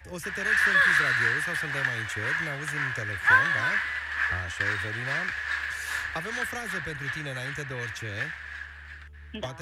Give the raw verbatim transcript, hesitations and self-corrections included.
O să te rog să închizi radio sau să-l dai mai încet. Ne auzi în telefon, da? Așa, Evelina. Avem o frază pentru tine înainte de orice. Da. Poate